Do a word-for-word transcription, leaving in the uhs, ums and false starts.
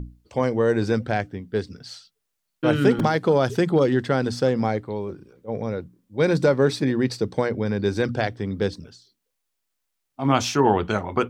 point where it is impacting business. Mm. I think, Michael, I think what you're trying to say, Michael, I don't want to, when has diversity reached the point when it is impacting business? I'm not sure with that one, but